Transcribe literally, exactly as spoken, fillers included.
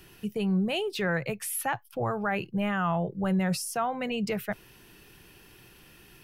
anything major, except for right now when there's so many different